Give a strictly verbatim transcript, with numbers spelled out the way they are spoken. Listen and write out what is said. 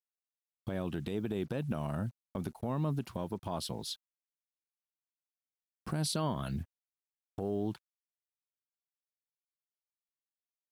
by Elder David A. Bednar of the Quorum of the Twelve Apostles. Press on, hold,